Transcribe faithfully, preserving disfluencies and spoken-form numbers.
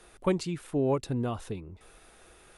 twenty-four to nothing.